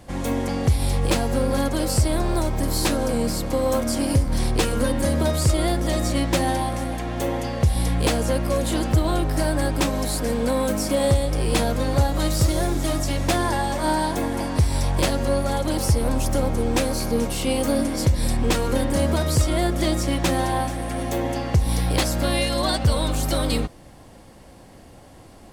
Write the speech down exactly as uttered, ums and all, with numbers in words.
Я была бы всем, но ты все испортил, и в этой попсе для тебя я закончу только на грустной ноте. Я была бы всем для тебя, я была бы всем, что бы ни случилось, но в этой попсе для тебя я спою о том, что не